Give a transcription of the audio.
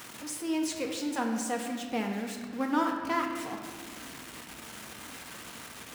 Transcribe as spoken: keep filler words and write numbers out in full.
was the inscriptions on the suffrage banners were not tactful.